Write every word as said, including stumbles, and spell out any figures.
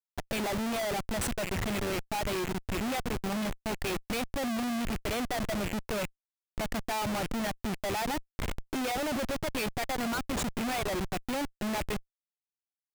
en la línea de las clásicas de género de padre y brujería, pero con un enfoque fresco, muy, muy diferente. Antes hemos visto las que estábamos aquí unas pinceladas, y ahora una propuesta que destaca además en su tema de la educación, una